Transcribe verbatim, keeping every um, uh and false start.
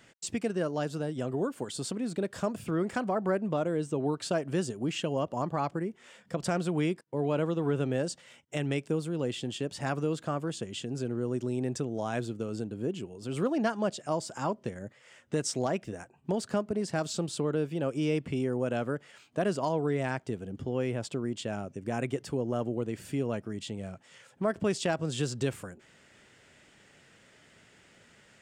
Speaking of the lives of that younger workforce, so somebody who's going to come through, and kind of our bread and butter is the worksite visit. We show up on property a couple times a week or whatever the rhythm is and make those relationships, have those conversations, and really lean into the lives of those individuals. There's really not much else out there that's like that. Most companies have some sort of, you know, E A P or whatever. That is all reactive. An employee has to reach out. They've got to get to a level where they feel like reaching out. Marketplace Chaplain is just different.